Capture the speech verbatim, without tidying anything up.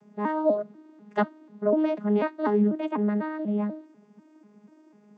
เรากับรูมเมทคนเนี้ยเราอยู่ด้วยกันมานานหรือยัง